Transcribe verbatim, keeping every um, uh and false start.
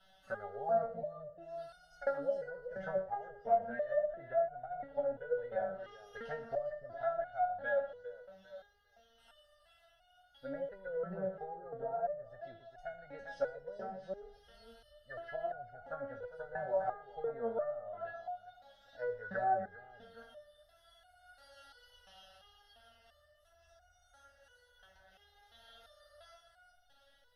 So the war horn, it's got a really nice control power size. It actually does remind me quite a bit of the, uh, the Ken Collection Panaca bit. The main thing to remember with four-wheel drive is if you tend to get sideways, your throttle is your friend because the front end will help pull you around as you're driving.